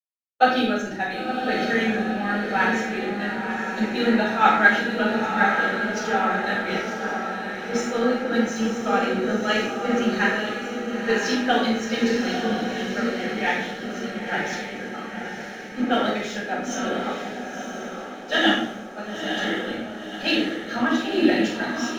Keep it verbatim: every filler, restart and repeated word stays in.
Bucky wasn't heavy, but hearing the warm, black speed of him, and feeling the hot rush of Bucky's breath over his jaw and then ribs, was slowly filling Steve's body with a light, busy happiness that Steve felt instinctively pulling him from the reaction to seeing Jack straight from home. He felt like a shook-up soda. "Dunno," Bucky said cheerfully. "Hey, how much can you bench press?"